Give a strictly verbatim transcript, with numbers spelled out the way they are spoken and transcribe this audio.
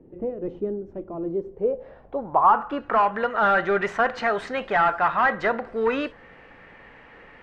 थे, Russian psychologist थे। तो बाद की प्रॉब्लम जो रिसर्च है उसने क्या कहा, जब कोई